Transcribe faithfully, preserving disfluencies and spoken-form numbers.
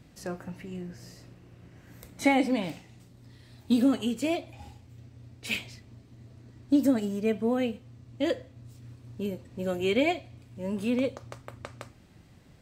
So confused. Jasmine, you gonna eat it? Jasmine, you gonna eat it, boy? You, you gonna get it? You gonna get it?